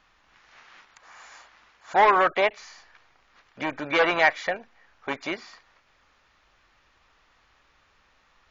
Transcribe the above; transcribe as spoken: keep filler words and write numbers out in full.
four rotates due to gearing action, which is